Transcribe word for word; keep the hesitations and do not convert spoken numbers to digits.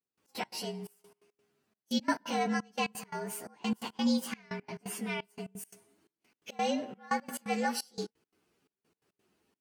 Instructions. Do not go among the Gentiles or enter any town of the Samaritans. Go rather to the lost sheep